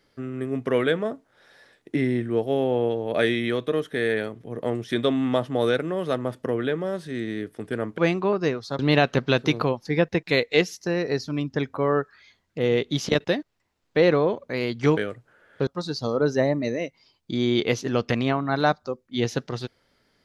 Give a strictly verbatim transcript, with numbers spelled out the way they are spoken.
ningún problema. Y luego hay otros que, por- aun siendo más modernos, dan más problemas y funcionan peor. Vengo de usar, mira, te platico. Fíjate que este es un Intel Core eh, i siete, pero eh, yo peor. los procesadores de A M D y es- lo tenía en una laptop y ese procesador